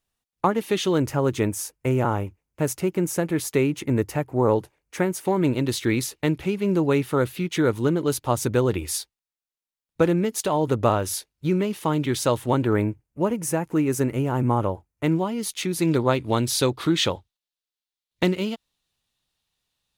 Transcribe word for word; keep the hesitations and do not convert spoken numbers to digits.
Artificial intelligence, A I, has taken center stage in the tech world, transforming industries and paving the way for a future of limitless possibilities. But amidst all the buzz, you may find yourself wondering, what exactly is an A I model, and why is choosing the right one so crucial? An A I